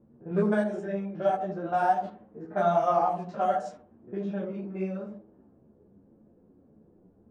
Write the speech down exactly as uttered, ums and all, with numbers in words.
The new magazine dropped in July. It's called uh, Off the Charts, featuring Meek Mill.